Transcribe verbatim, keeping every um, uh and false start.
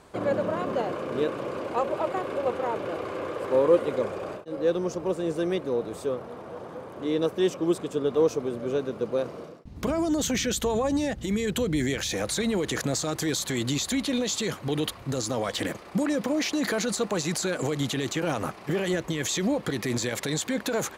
Это правда? Нет. А, а как было правда? С поворотником. Я думаю, что просто не заметил, вот и все. И на встречку выскочил для того, чтобы избежать ДТП. Право на существование имеют обе версии. Оценивать их на соответствие действительности будут дознаватели. Более прочной кажется позиция водителя-тирана. Вероятнее всего, претензии автоинспекторов